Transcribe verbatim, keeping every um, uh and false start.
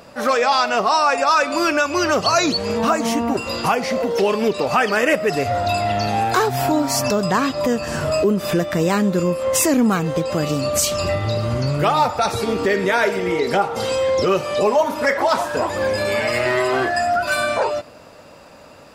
Joiană, hai, hai, mână, mână, hai, hai și tu, hai și tu, cornuto, hai mai repede. A fost odată un flăcăiandru sărman de părinți. Gata suntem, nea Ilie, gata, o luăm spre coastă.